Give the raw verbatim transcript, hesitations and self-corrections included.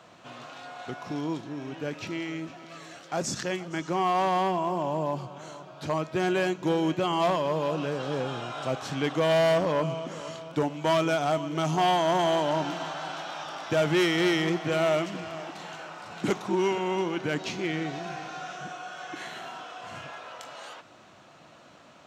به کودکی از خیمگاه تا دل گودال قتلگاه دنبال عمه هام دویدم. به کودکی